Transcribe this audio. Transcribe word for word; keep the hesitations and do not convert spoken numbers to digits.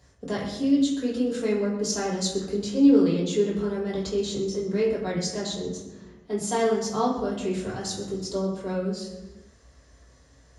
That huge creaking framework beside us would continually intrude upon our meditations and break up our discussions, and silence all poetry for us with its dull prose.